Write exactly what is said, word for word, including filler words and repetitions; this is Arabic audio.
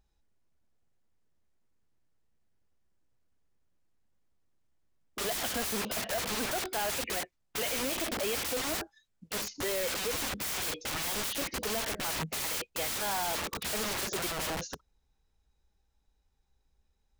لا بس بالظبط على فكره، لا ان هي كانت ايام حلوه، بس لسه امتحانات، يعني انا مشكلتي كلها كانت مع الامتحانات، يعني انا كنت بحب المدرسه جدا بس